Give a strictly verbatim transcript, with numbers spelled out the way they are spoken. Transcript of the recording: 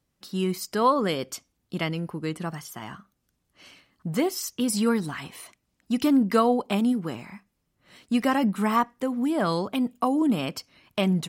You Stole It 이라는 곡을 들어봤어요. This is your life. You can go anywhere. You gotta grab the wheel and own it and